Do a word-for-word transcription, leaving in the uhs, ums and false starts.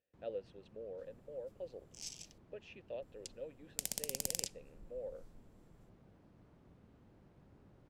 Alice was more and more puzzled, but she thought there was no use in saying anything more.